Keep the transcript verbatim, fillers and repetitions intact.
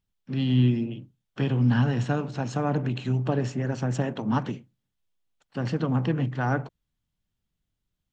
Y, pero nada, esa salsa barbecue parecía era salsa de tomate. Salsa de tomate mezclada